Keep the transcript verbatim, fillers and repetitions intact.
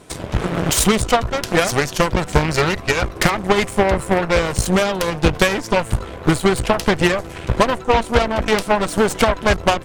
Swiss chocolate, yeah. Swiss chocolate from Zurich, yeah. Can't wait for, for the smell and the taste of the Swiss chocolate here. But of course we are not here for the Swiss chocolate, but